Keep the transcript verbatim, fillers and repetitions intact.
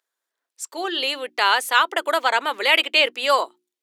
School leave விட்டா சாப்பிட கூட வராம விளையாடிக்கிட்டே இருப்பியோ?